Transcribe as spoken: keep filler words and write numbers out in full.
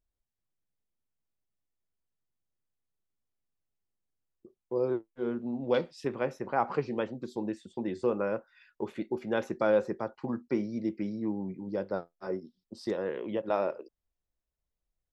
Euh, euh, ouais, c'est vrai, c'est vrai. Après, j'imagine que ce sont des, ce sont des zones, hein. Au, fi- au final, c'est pas, c'est pas tout le pays, les pays où, où il y a de la, où c'est, euh, où il y a de la,